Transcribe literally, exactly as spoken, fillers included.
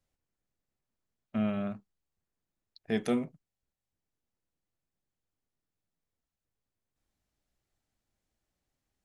Ừ. Thì tôi,